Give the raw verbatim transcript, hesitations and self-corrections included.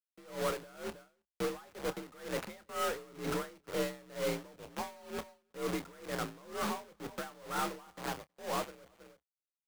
or what it does. We like it. It would be great in a camper. It would be great in a mobile home. It would be great in a motorhome if you travel around a lot to have a full oven with